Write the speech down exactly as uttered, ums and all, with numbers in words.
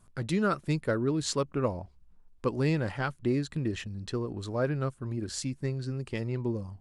I do not think I really slept at all, but lay in a half-dazed condition until it was light enough for me to see things in the canyon below.